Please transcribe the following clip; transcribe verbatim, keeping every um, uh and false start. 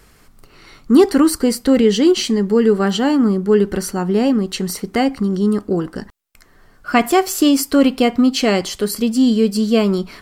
Нет в русской истории женщины более уважаемой и более прославляемой, чем святая княгиня Ольга. Хотя все историки отмечают, что среди ее деяний